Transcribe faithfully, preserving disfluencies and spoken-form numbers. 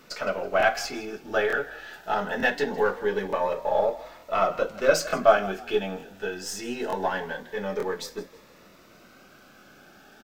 It's kind of a waxy layer, um, and that didn't work really well at all. Uh, but this combined with getting the Z alignment, in other words, the